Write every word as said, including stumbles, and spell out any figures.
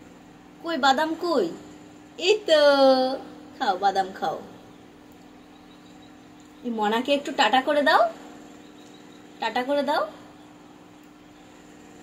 কই বাদাম কই? এই তো, খাও বাদাম খাও। এই মনাকে একটু টাটা করে দাও, টাটা করে দাও।